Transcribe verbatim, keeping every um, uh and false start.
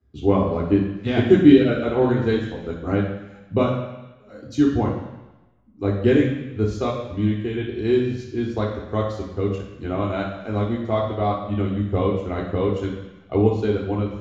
as well, like, it it Yeah. could be a an organizational thing, right? But, uh, to your point, like, getting the stuff communicated is is, like, the crux of coaching, you know, and I and, like, we've talked about, you know, you coach and I coach, and I will say that one of the